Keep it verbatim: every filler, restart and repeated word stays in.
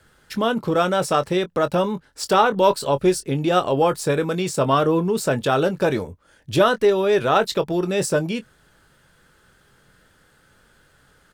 આયુષ્માન ખુરાના સાથે પ્રથમ star box office India award ceremony સમારોહનું સંચાલન કર્યું, જ્યાં તેઓએ રાજ કપૂરને સંગીત